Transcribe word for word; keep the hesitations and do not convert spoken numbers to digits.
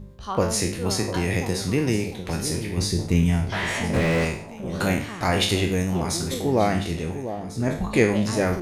Pode ser que você tenha retenção de líquido, pode ser que você tenha é, ganha, tá, esteja ganhando massa muscular, entendeu? Não é porque, vamos dizer,